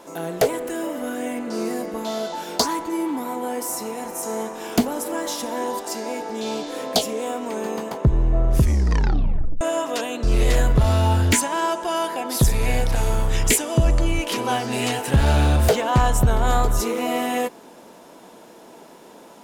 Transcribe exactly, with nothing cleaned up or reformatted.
А летовое небо отнимало сердце, возвращая в те дни, где мы. Летовое небо запахами цветов, сотни километров я знал, где